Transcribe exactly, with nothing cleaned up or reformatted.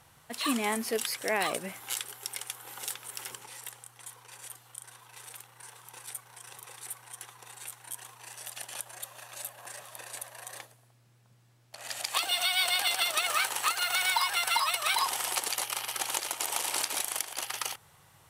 watching and subscribe.